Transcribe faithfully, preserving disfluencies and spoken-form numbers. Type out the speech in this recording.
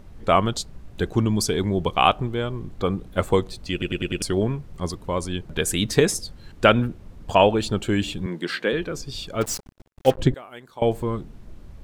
damit, der Kunde muss ja irgendwo beraten werden, dann erfolgt die Revision, also quasi der Sehtest. Dann brauche ich natürlich ein Gestell, das ich als Optiker einkaufe.